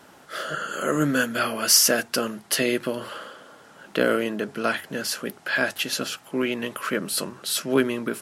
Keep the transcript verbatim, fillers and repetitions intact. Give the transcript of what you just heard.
I remember how I sat on the table, there in the blackness with patches of green and crimson swimming before